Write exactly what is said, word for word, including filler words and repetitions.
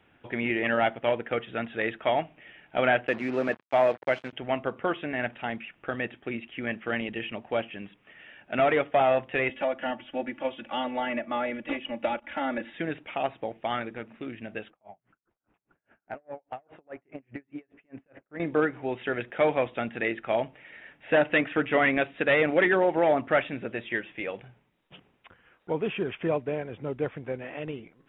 welcome you to interact with all the coaches on today's call. I would ask that you limit follow-up questions to one per person, and if time permits, please queue in for any additional questions. An audio file of today's teleconference will be posted online at Maui Invitational dot com as soon as possible following the conclusion of this call. I'd also like to introduce E S P N's Seth Greenberg, who will serve as co-host on today's call. Seth, thanks for joining us today, and what are your overall impressions of this year's field? Well, this year's field, Dan, is no different than any